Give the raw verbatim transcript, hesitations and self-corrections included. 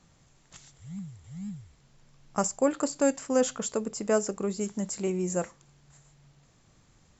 а сколько стоит флешка чтобы тебя загрузить на телевизор